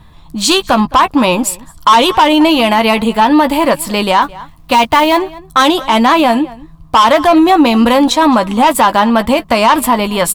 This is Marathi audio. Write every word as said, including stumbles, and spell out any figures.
जी कंपार्टमेंट्स आळीपाळीने येणाऱ्या ढिगांमध्ये रचलेल्या कॅटायन आणि ॲनायन पारगम्य मेम्ब्रेनच्या मधल्या जागांमध्ये तयार झालेली असतात.